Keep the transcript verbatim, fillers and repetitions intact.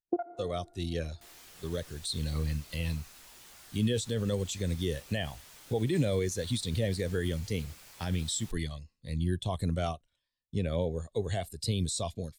throw out the uh, the records, you know, and, and you just never know what you're going to get. Now, what we do know is that Houston Academy's got a very young team. I mean, super young. And you're talking about, you know, over over half the team is sophomore